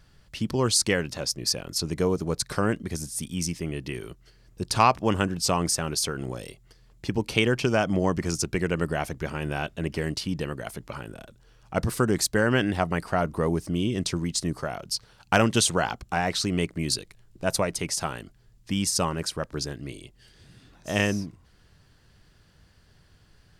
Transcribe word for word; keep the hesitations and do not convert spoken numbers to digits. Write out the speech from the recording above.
People are scared to test new sounds, so they go with what's current because it's the easy thing to do. The top one hundred songs sound a certain way. People cater to that more because it's a bigger demographic behind that and a guaranteed demographic behind that. I prefer to experiment and have my crowd grow with me and to reach new crowds. I don't just rap. I actually make music. That's why it takes time. These Sonics represent me. And